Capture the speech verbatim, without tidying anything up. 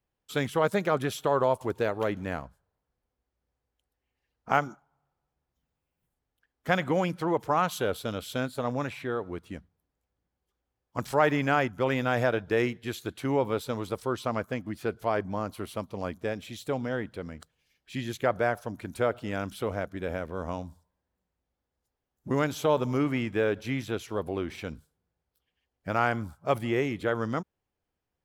So I think I'll just start off with that right now. I'm kind of going through a process in a sense, and I want to share it with you. On Friday night, Billy and I had a date, just the two of us, and it was the first time I think we said five months or something like that, and she's still married to me. She just got back from Kentucky, and I'm so happy to have her home. We went and saw the movie, The Jesus Revolution, and I'm of the age, I remember